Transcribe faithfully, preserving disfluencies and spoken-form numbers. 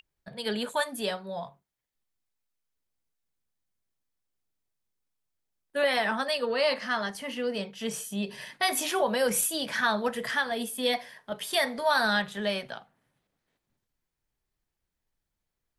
那个离婚节目。对，然后那个我也看了，确实有点窒息，但其实我没有细看，我只看了一些呃片段啊之类的。